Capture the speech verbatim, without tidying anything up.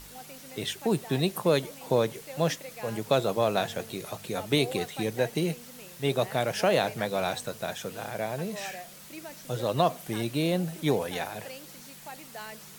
És úgy tűnik, hogy, hogy most mondjuk az a vallás, aki, aki a békét hirdeti, még akár a saját megaláztatásod árán is, az a nap végén jól jár.